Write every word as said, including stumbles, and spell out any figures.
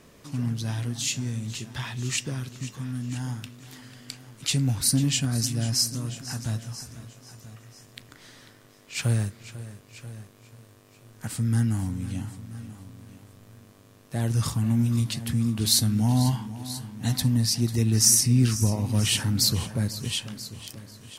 خانم زهرا چیه؟ اینکه پهلوش درد میکنه؟ نه، اینکه محسنشو از دست داد ابدا. شاید حرف من ها میگم، درد خانم اینه که تو این دو سه ماه نتونست یه دل سیر با آقاش هم صحبت بشه.